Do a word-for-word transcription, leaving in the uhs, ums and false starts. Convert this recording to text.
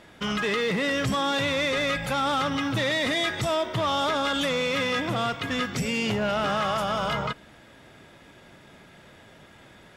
মায়ে কান্দে কপালে হাত দিয়া।